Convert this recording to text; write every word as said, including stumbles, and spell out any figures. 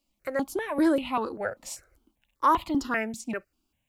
And that's not really how it works. Oftentimes, you know,